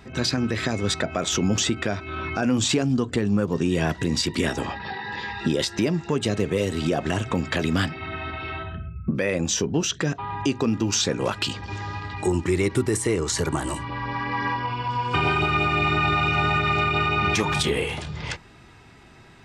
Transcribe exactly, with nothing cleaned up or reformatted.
Han dejado escapar su música, anunciando que el nuevo día ha principiado. Y es tiempo ya de ver y hablar con Calimán. Ve en su busca y condúcelo aquí. Cumpliré tus deseos, hermano. Yokye.